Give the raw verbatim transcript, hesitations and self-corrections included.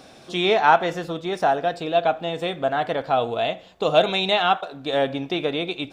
सोचिए, आप ऐसे सोचिए साल का छह लाख आपने ऐसे बना के रखा हुआ है, तो हर महीने आप गिनती करिए कि